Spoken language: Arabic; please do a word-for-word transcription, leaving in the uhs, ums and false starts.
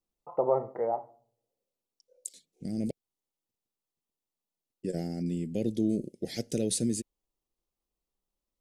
طبنك يعني. انا ب- يعني برضو، وحتى لو سامي زي